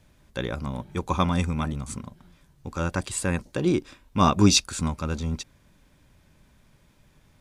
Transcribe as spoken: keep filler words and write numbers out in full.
ったり、あの横浜 F ・マリノスの岡田武史さんやったり、まあ、ブイシックス の岡田准一